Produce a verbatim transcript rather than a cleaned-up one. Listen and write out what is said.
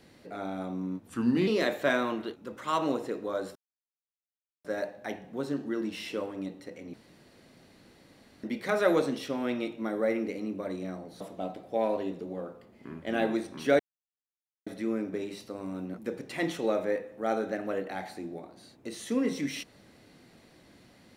Um, for me, I found the problem with it was that I wasn't really showing it to anyone. Because I wasn't showing it, my writing to anybody else about the quality of the work, mm-hmm. and I was judging what I was doing based on the potential of it rather than what it actually was. As soon as you sh